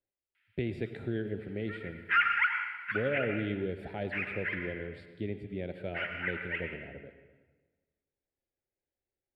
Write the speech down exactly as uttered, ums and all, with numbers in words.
basic career information, where are we with Heisman Trophy winners getting to the N F L and making a living out of it?